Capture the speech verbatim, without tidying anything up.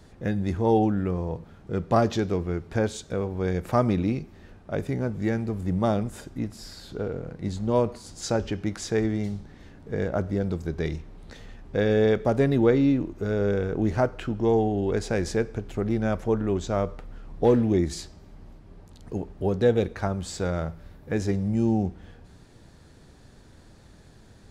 and the whole uh, budget of a, pers of a family, I think at the end of the month, it's, uh, it's not such a big saving uh, at the end of the day. Uh, but anyway, uh, we had to go, as I said, Petrolina follows up always whatever comes uh, as a new